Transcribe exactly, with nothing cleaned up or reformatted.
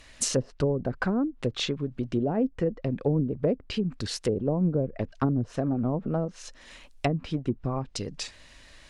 Seth told Akan that she would be delighted and only begged him to stay longer at Anna Semyonovna's, and he departed.